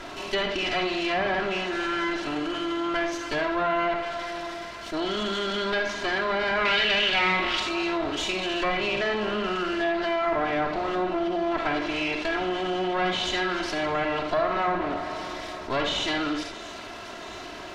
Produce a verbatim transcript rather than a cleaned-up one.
أيام ثم استوى ثم استوى على العرش يغشي الليل النهار يطلبه حثيثا والشمس والقمر والشمس